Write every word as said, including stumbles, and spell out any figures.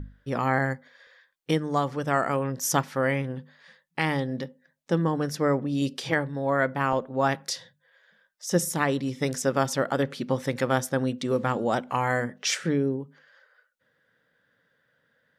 We are in love with our own suffering and the moments where we care more about what society thinks of us or other people think of us than we do about what our true